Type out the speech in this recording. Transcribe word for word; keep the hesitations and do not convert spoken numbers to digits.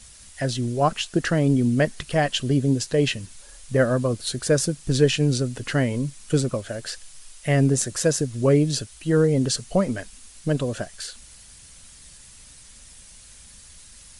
As you watch the train you meant to catch leaving the station, there are both successive positions of the train, physical effects, and the successive waves of fury and disappointment, mental effects.